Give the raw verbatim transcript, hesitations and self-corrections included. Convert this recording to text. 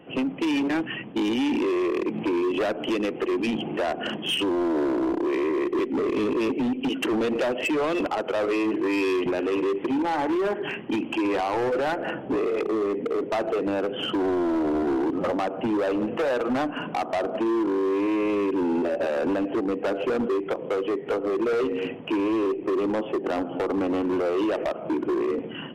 Argentina y eh, que ya tiene prevista su eh, eh, instrumentación a través de la ley de primarias y que ahora eh, eh, va a tener su normativa interna a partir de la, la instrumentación de estos proyectos de ley que esperemos se transformen en ley a partir de